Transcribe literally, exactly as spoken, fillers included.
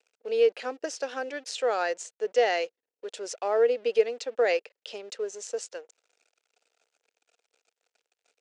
When he had compassed a hundred strides, the day, which was already beginning to break, came to his assistance.